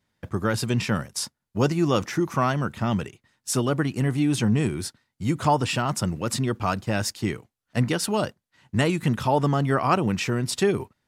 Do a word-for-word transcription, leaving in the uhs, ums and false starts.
Progressive Insurance. Whether you love true crime or comedy, celebrity interviews or news, you call the shots on what's in your podcast queue. And guess what? Now you can call them on your auto insurance too